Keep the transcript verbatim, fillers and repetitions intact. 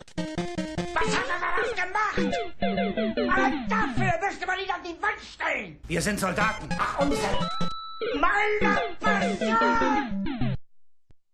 Was hat er da was gemacht? Aber dafür müsste man ihn an die Wand stellen. Wir sind Soldaten. Ach, Unsinn. Meine Passion!